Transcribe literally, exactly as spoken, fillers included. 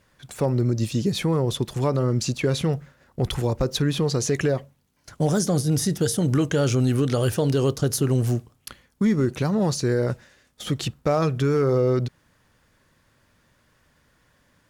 toute forme de modification et on se retrouvera dans la même situation. On ne trouvera pas de solution, ça c'est clair. On reste dans une situation de blocage au niveau de la réforme des retraites selon vous? Oui, bah, clairement. C'est euh, ceux qui parlent de, euh, de